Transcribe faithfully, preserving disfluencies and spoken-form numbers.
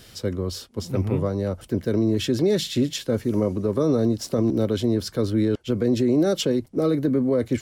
z postępowania mhm. w tym terminie się zmieścić, ta firma budowlana. Nic tam na razie nie wskazuje, że będzie inaczej. No ale gdyby było jakieś